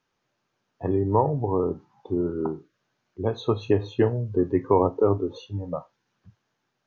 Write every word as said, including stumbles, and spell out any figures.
Elle est membre de l'Association des décorateurs de cinéma.